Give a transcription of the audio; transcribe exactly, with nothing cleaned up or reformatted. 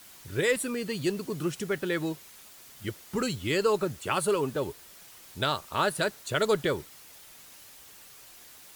Race మీద ఎందుకు దృష్టి పెట్టలేవు? ఎప్పుడూ ఏదో ఒక ధ్యాసలో ఉంటావు. నా ఆశ చెడగొట్టావు.